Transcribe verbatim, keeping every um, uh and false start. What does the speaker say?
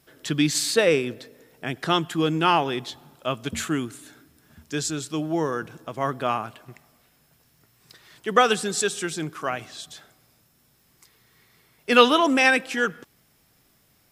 to be saved and come to a knowledge of the truth. This is the word of our God. Dear brothers and sisters in Christ, in a little manicured